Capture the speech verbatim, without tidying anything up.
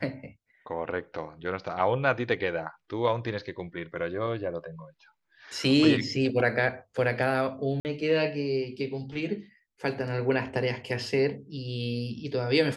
Correcto. Yo no está. Aún a ti te queda. Tú aún tienes que cumplir, pero yo ya lo tengo hecho. Sí, Oye, sí, por acá, por acá aún me queda que, que cumplir, faltan algunas tareas que hacer y, y todavía me